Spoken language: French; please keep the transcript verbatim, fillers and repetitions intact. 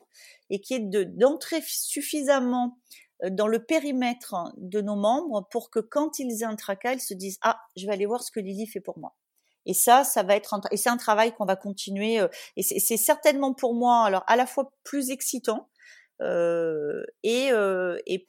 et qui est de, d'entrer suffisamment dans le périmètre de nos membres pour que quand ils aient un tracas, ils se disent « Ah, je vais aller voir ce que Lily fait pour moi ». Et ça, ça va être un, et c'est un travail qu'on va continuer. Et c'est, c'est certainement pour moi, alors à la fois plus excitant euh, et, euh, et